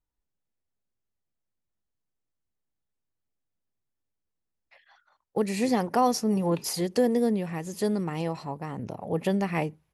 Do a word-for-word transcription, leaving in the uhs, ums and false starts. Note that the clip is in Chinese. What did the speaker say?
我只是想告诉你，我其实对那个女孩子真的蛮有好感的，我真的还